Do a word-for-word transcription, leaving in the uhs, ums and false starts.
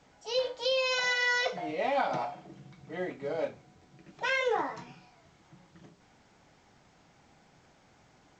Chicken! Yeah, very good. Mama!